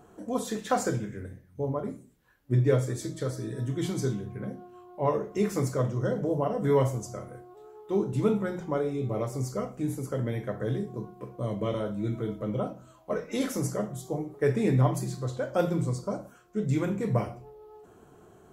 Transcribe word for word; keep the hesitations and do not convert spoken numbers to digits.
वो शिक्षा से रिलेटेड है, वो हमारी विद्या से, शिक्षा से, एजुकेशन से रिलेटेड है। और एक संस्कार जो है वो हमारा विवाह संस्कार है। तो जीवन पर्यंत हमारे ये बारह संस्कार, तीन संस्कार मैंने कहा पहले, तो बारह जीवन पर्यंत पंद्रह, और एक संस्कार जिसको हम कहते हैं, नाम से स्पष्ट है, अंतिम संस्कार, जो जीवन के बाद।